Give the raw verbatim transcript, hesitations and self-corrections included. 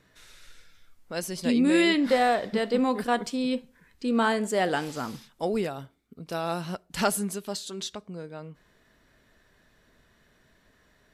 Weiß nicht, eine Die E-Mail. Mühlen der, der Demokratie, die malen sehr langsam. Oh ja, und da, da sind sie fast schon stocken gegangen.